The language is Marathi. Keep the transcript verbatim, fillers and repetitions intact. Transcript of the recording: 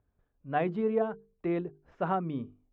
नायजेरिया तेल सहा मी.